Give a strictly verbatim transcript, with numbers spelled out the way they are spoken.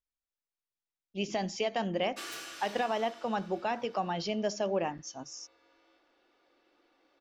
Llicenciat en Dret, ha treballat com a advocat i com a agent d'assegurances.